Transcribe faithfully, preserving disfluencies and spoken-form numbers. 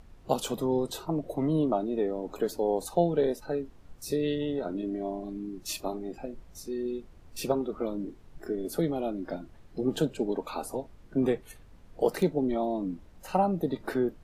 아, 저도 참 고민이 많이 돼요. 그래서 서울에 살지, 아니면 지방에 살지, 지방도 그런, 그, 소위 말하는, 그러니까, 농촌 쪽으로 가서. 근데, 어떻게 보면, 사람들이 그